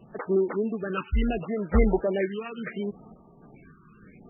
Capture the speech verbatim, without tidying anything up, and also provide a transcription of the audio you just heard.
Nindu banafima jimbo kana reality